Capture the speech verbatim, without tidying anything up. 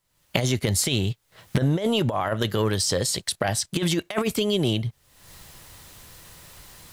As you can see, the menu bar of the GoToAssist Express gives you everything you need.